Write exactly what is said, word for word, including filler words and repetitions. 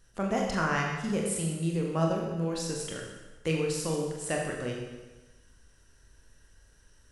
From that time, he had seen neither mother nor sister. They were sold separately.